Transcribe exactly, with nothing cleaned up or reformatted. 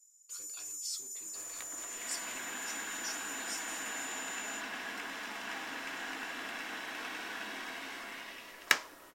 tritt einem Zug hinterher.